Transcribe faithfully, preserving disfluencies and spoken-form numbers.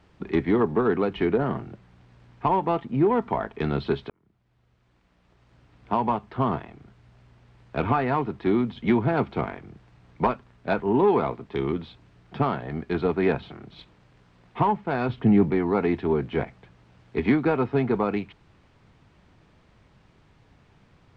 if your bird lets you down? How about your part in the system? How about time? At high altitudes, you have time, but at low altitudes, time is of the essence. How fast can you be ready to eject? If you've got to think about each